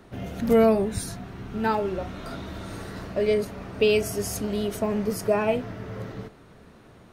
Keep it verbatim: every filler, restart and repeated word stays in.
Bros, now look. I'll just paste this leaf on this guy.